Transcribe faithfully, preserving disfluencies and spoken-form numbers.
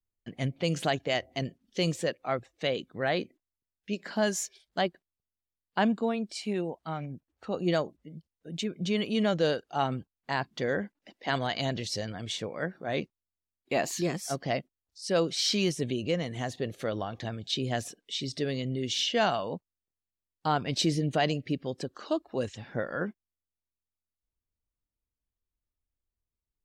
and, and things like that, and things that are fake, right? Because like I'm going to, um, you know, do you, do you, you know the um, actor Pamela Anderson, I'm sure, right? Yes. Yes. Okay. So she is a vegan and has been for a long time, and she has she's doing a new show, um, and she's inviting people to cook with her.